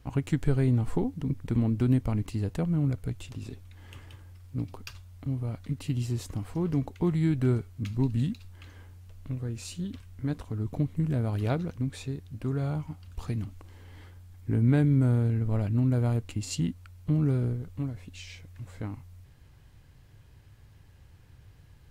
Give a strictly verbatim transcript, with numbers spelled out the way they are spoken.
récupérer une info, donc demande donnée par l'utilisateur, mais on ne l'a pas utilisée. Donc on va utiliser cette info. Donc au lieu de Bobby, on va ici mettre le contenu de la variable, donc c'est dollar prénom. Le même euh, voilà, le nom de la variable qui est ici, on le on l'affiche. On fait un